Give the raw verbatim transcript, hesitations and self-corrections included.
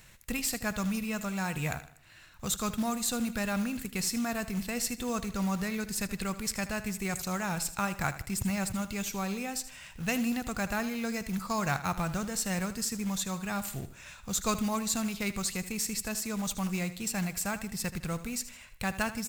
Τρεις εκατομμύρια δολάρια. Ο Σκοτ Μόρισον υπεραμείνθηκε σήμερα την θέση του ότι το μοντέλο της Επιτροπής κατά της Διαφθοράς, άι κέι, της Νέας Νότιας Ουαλίας δεν είναι το κατάλληλο για την χώρα, απαντώντας σε ερώτηση δημοσιογράφου. Ο Σκοτ Μόρισον είχε υποσχεθεί σύσταση Ομοσπονδιακής Ανεξάρτητης Επιτροπής κατά της